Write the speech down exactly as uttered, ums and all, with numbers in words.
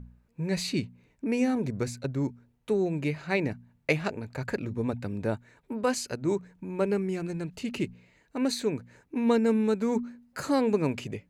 ꯉꯁꯤ ꯃꯤꯌꯥꯝꯒꯤ ꯕꯁ ꯑꯗꯨ ꯇꯣꯡꯒꯦ ꯍꯥꯏꯅ ꯑꯩꯍꯥꯛꯅ ꯀꯥꯈꯠꯂꯨꯕ ꯃꯇꯝꯗ ꯕꯁ ꯑꯗꯨ ꯃꯅꯝ ꯌꯥꯝꯅ ꯅꯝꯊꯤꯈꯤ ꯑꯃꯁꯨꯡ ꯃꯅꯝ ꯑꯗꯨ ꯈꯥꯡꯕ ꯉꯝꯈꯤꯗꯦ ꯫